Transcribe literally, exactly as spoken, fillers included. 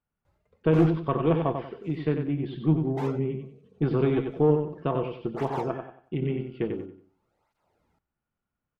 Taluft qerriḥet isalli yesgugu imi iẓri yeqqur, taɣect tebbuḥbeḥ imi yekkaw.